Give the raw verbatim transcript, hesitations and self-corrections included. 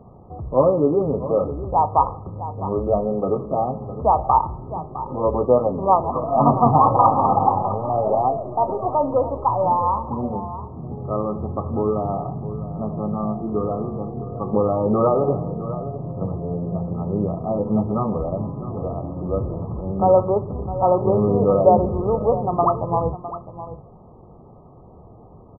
Oh begini tuh. Siapa? Yang bilangin barusan. Siapa? Siapa? Gua bocorin. Enggak enggak. Tapi bukan gue suka ya. Hmm. Kalau sepak bola nasional idola lu kan? Sepak bola idola lu deh. Nasional ya. Ah nasional bola. Kalau gue kalau gue dari dulu gue senang banget sama